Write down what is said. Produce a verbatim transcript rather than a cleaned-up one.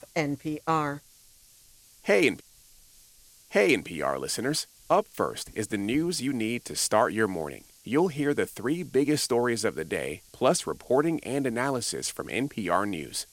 N P R. Hey, hey N P R listeners. Up first is the news you need to start your morning. You'll hear the three biggest stories of the day, plus reporting and analysis from N P R News.